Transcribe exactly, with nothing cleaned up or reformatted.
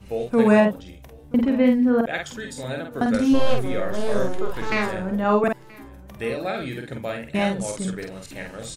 Volt technology. Backstreet's lineup professional V Rs are a perfect example. They allow you to combine analog surveillance cameras